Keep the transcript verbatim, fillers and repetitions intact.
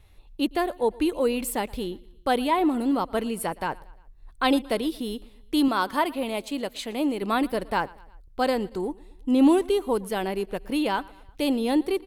इतर ओपिओइडसाठी पर्याय म्हणून वापरली जातात आणि तरीही ती माघार घेण्याची लक्षणे निर्माण करतात, परंतु निमुळती होत जाणारी प्रक्रिया ते नियंत्रित